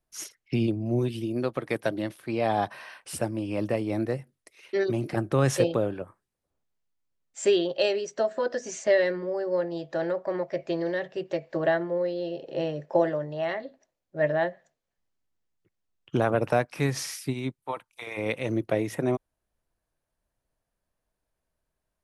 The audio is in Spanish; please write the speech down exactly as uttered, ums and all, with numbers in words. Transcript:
Sí, muy lindo porque también fui a San Miguel de Allende. Me Mm, encantó ese sí. pueblo. Sí, he visto fotos y se ve muy bonito, ¿no? Como que tiene una arquitectura muy eh, colonial, ¿verdad? La verdad que sí, porque en mi país tenemos